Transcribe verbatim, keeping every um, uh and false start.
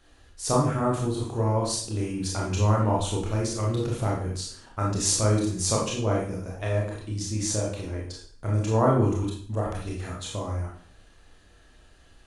Some handfuls of grass, leaves and dry moss were placed under the faggots and disposed in such a way that the air could easily circulate, and the dry wood would rapidly catch fire.